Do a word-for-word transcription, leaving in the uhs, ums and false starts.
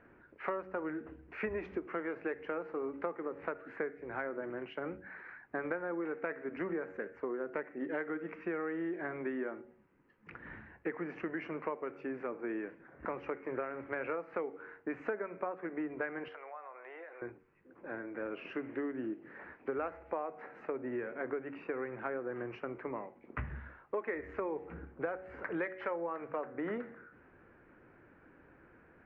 First, I will finish the previous lecture, so talk about Fatou sets in higher dimension, and then I will attack the Julia set. So we'll attack the ergodic theory and the um, equidistribution properties of the construct invariant measure. So the second part will be in dimension one only, and, and uh, should do the, the last part, so the uh, ergodic theory in higher dimension tomorrow. Okay, so that's lecture one, part B.